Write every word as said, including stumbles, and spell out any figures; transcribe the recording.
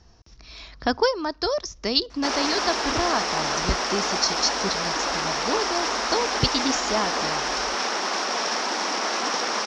Какой мотор стоит на Toyota Prado две тысячи четырнадцатого года сто пятидесятая?